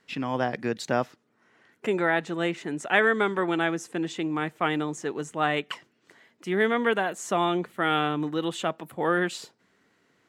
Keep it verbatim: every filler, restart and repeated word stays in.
and all that good stuff. Congratulations. I remember when I was finishing my finals, it was like, do you remember that song from Little Shop of Horrors?